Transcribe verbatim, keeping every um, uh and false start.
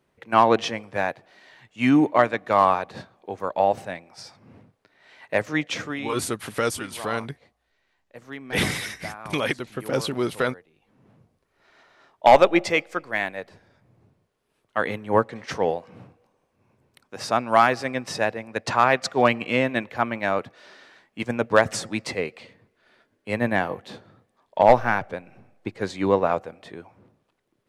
acknowledging that you are the God over all things. Every tree was the professor's rock, friend. Every mountain bows like the professor was friend. All that we take for granted are in your control. The sun rising and setting, the tides going in and coming out, even the breaths we take in and out, all happen because you allow them to.